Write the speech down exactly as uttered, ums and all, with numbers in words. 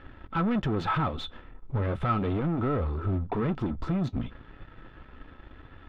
I went to his house, where I found a young girl who greatly pleased me.